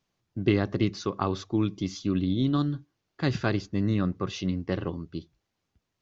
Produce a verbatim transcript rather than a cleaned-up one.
Beatrico aŭskultis Juliinon kaj faris nenion por ŝin interrompi.